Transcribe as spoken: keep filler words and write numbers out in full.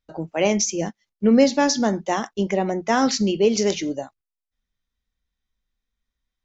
conferència només va esmentar incrementar els nivells d'ajuda.